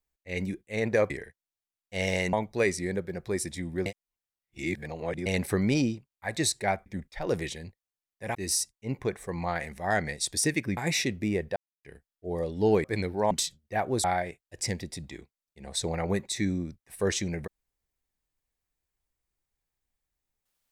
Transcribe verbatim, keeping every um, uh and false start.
and you end up here and wrong place. You end up in a place that you really even don't want to do. And for me, I just got through television that I this input from my environment, specifically, I should be a doctor or a lawyer in the wrong. That was what I attempted to do. You know, so when I went to the first university,